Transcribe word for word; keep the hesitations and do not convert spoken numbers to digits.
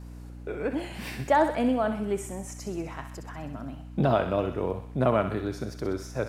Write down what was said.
Does anyone who listens to you have to pay money? No, not at all. No one who listens to us has